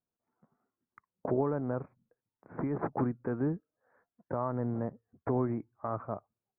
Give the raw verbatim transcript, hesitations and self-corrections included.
கோளநற் சேசுகுறித்தது தானென்ன தோழி – ஆகா!